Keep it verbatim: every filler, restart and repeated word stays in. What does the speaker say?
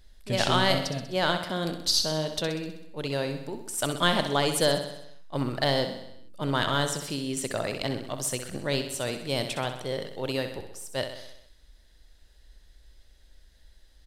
Yeah, I content. yeah I can't uh, do audio books. I mean, I had a laser on uh, on my eyes a few years ago, and obviously couldn't read. So yeah, tried the audio books, but